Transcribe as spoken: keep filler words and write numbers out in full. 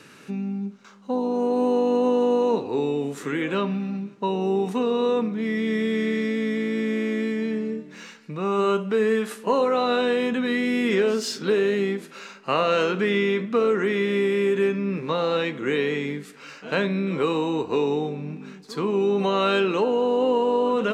Oh, freedom over me. But before I'd be a slave, I'll be buried in my grave and go home to my Lord.